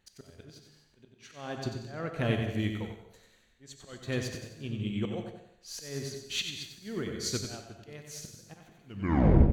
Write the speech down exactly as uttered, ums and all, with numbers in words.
demonstrators that had tried to barricade the vehicle. This protester in New York says she's furious about the deaths of African Americans.